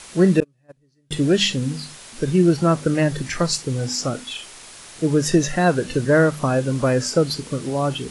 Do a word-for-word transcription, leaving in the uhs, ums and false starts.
Wyndham had his intuitions, but he was not the man to trust them as such. It was his habit to verify them by a subsequent logic.